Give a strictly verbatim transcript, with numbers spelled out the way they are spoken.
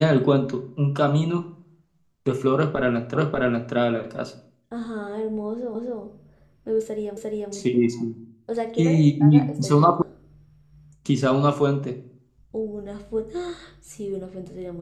el cuento, un camino de flores para la entrada, para la entrada de la casa. Ajá, hermoso. Me gustaría, me gustaría mucho. Sí, sí. O sea, quiero visitarla, Y, y quizá estoy una, fu- loca. quizá una fuente. Una fuente. ¡Ah! Sí, una fuente sería muy